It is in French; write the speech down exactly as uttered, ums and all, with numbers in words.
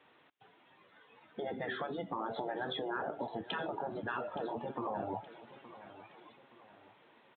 Il était choisi par l'Assemblée nationale entre quatre candidats présentés par l'ordre.